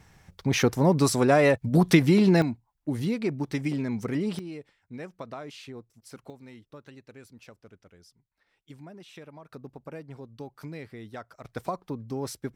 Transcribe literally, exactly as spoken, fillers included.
Тому що от воно дозволяє бути вільним у вірі, бути вільним в релігії, не впадаючи от в церковний тоталітаризм чи авторитаризм. І в мене ще ремарка до попереднього, до книги як артефакту, до спів...